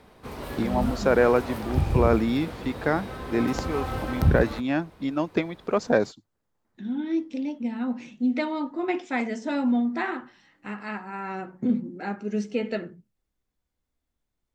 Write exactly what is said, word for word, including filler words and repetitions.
E uma mussarela de búfala ali fica delicioso como entradinha e não tem muito processo. Ai, que legal. Então, como é que faz? É só eu montar a, a, a, a brusqueta